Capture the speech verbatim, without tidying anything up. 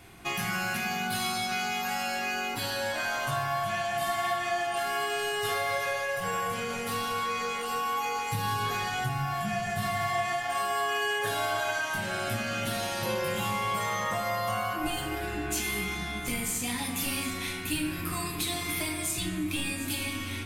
夏天，天空中繁星点点。